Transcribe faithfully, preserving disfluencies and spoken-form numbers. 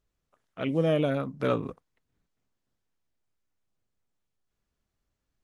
Alguna de, la- de las dos.